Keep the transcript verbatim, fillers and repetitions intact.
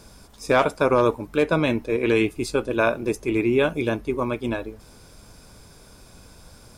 Se ha restaurado completamente el edificio de la destilería y la antigua maquinaria.